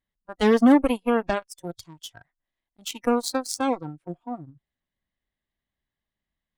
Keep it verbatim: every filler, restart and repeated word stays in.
but there is nobody hereabouts to attach her, and she goes so seldom from home.